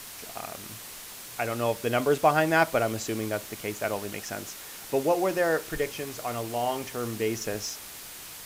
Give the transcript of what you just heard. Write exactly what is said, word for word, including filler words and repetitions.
Um, I don't know if the numbers behind that, but I'm assuming that's the case. That only makes sense. But what were their predictions on a long-term basis